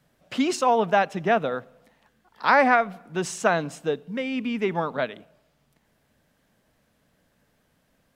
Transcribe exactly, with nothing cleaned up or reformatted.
Piece all of that together, I have the sense that maybe they weren't ready.